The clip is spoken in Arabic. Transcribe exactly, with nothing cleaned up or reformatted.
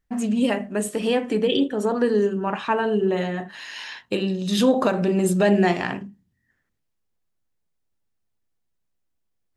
عدي بيها، بس هي ابتدائي تظل المرحلة ال- الجوكر بالنسبة لنا يعني.